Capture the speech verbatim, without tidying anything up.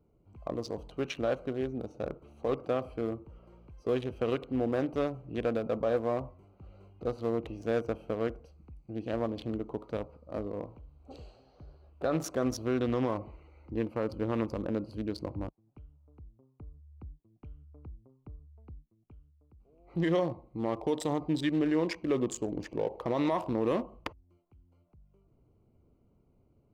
alles auf Twitch live gewesen, deshalb folgt da für solche verrückten Momente, jeder, der dabei war. Das war wirklich sehr, sehr verrückt, wie ich einfach nicht hingeguckt habe. Also ganz, ganz wilde Nummer. Jedenfalls, wir hören uns am Ende des Videos nochmal. Ja, mal kurzerhand einen sieben Millionen Spieler gezogen. Ich glaube, kann man machen, oder?